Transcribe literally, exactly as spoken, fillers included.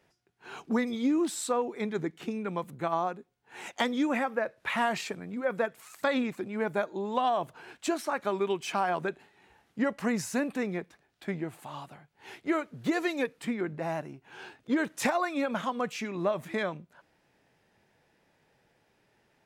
When you sow into the kingdom of God, and you have that passion, and you have that faith, and you have that love, just like a little child, that you're presenting it to your Father. You're giving it to your daddy. You're telling him how much you love him.